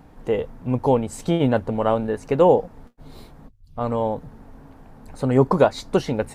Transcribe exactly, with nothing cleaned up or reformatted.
って向こうに好きになってもらうんですけど、あのその欲が、嫉妬心が